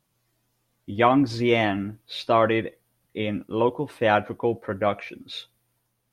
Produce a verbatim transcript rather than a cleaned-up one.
Yang Xian started in local theatrical productions.